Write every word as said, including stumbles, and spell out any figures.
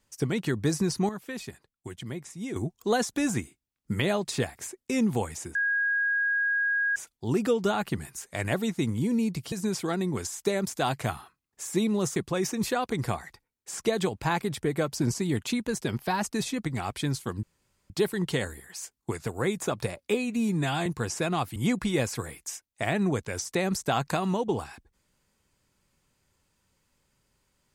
to make your business more efficient, which makes you less busy. Mail checks, invoices, legal documents, and everything you need to keep business running with Stamps dot com. Seamlessly place in shopping cart. Schedule package pickups and see your cheapest and fastest shipping options from different carriers. With rates up to eighty-nine percent off U P S rates. And with the Stamps dot com mobile app.